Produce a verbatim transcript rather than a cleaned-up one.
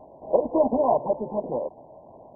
A C M P L, touch your temperature.